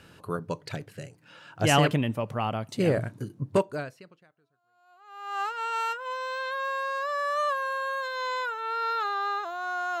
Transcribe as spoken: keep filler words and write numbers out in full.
or a book type thing. A yeah, sam- like an info product. Yeah, yeah. book uh, sample chapters.